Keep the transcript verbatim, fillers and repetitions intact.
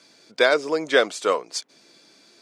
Dazzling Gemstones.